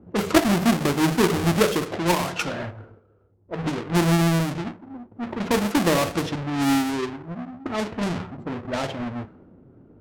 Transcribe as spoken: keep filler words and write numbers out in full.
E fammi dire che un po' mi piace qua, cioè, oddio, mi confondo sempre la specie di altri, mi piace,